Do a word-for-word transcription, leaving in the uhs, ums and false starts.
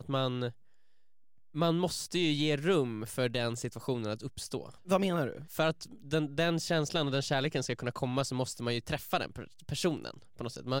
Att man man måste ju ge rum för den situationen att uppstå. Vad menar du? För att den, den känslan och den kärleken ska kunna komma så måste man ju träffa den personen på något sätt. Man